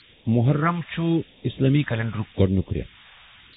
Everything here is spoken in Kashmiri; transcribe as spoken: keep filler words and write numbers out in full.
محرم چھُ اسلامی کیلنڈرُک گۄڈٕنیُک رٮ۪تھ